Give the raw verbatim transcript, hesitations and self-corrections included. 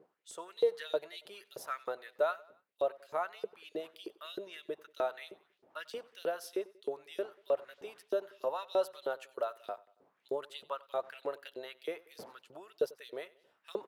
सोने जागने की असामान्यता और खाने पीने की अनियमितता ने अजीब तरह से तोंदियल और नतीजतन हवाबाज बना छोड़ा था। मोर्चे पर आक्रमण करने के इस मजबूर दस्ते में हम